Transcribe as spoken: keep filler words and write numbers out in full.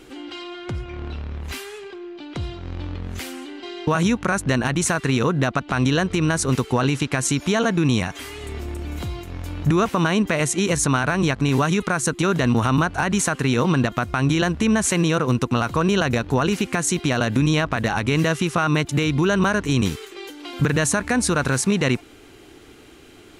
Wahyu Pras dan Adi Satrio dapat panggilan timnas untuk kualifikasi Piala Dunia. Dua pemain P S I S Semarang yakni Wahyu Prasetyo dan Muhammad Adi Satrio mendapat panggilan timnas senior untuk melakoni laga kualifikasi Piala Dunia pada agenda FIFA Matchday bulan Maret ini. Berdasarkan surat resmi dari